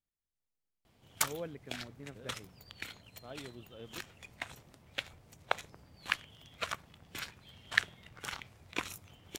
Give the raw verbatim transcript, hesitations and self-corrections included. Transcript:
هو اللي كان مودينا في داهيه. ايوه بالظبط.